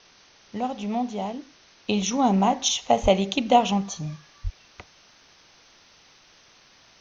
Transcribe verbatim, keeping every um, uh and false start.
Lors du mondial, il joue un match face à l'équipe d'Argentine.